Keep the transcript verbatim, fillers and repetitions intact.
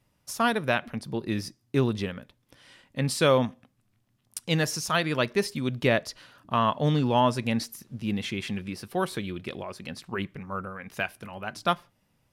side of that principle is illegitimate. And so in a society like this, you would get uh, only laws against the initiation of use of force. So you would get laws against rape and murder and theft and all that stuff.